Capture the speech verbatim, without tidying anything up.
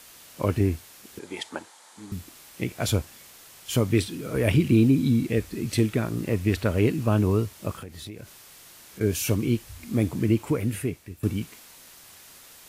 Og det vidste man. Mm. Ikke? Altså, så hvis, jeg er helt enig i, at i tilgangen, at hvis der reelt var noget at kritisere, øh, som ikke, man, man ikke kunne anfægte, fordi